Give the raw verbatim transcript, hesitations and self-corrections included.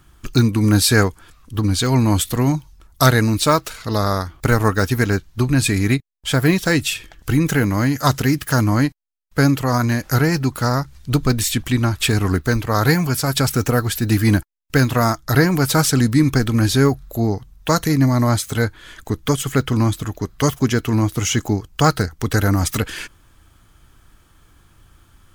în Dumnezeu. Dumnezeul nostru a renunțat la prerogativele dumnezeirii și a venit aici, printre noi, a trăit ca noi, pentru a ne reeduca după disciplina cerului, pentru a reînvăța această dragoste divină, pentru a reînvăța să-L iubim pe Dumnezeu cu toată inima noastră, cu tot sufletul nostru, cu tot cugetul nostru și cu toată puterea noastră.